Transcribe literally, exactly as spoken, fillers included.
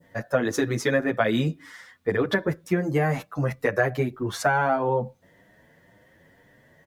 a establecer visiones de país, pero otra cuestión ya es como este ataque cruzado